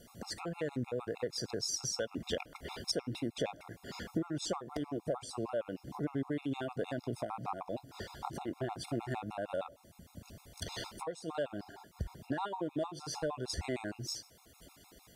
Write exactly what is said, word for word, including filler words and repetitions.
Let's go ahead and go to Exodus, the seventh chapter, seventeenth chapter. We're going to start reading with verse eleven. We're going to be reading out the Amplified Bible. I think Matt's going to have that up. Verse eleven. Now when Moses held his hands